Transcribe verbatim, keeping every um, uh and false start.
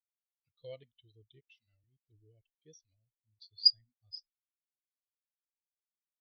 According to the dictionary, the word "gizmo" means the same as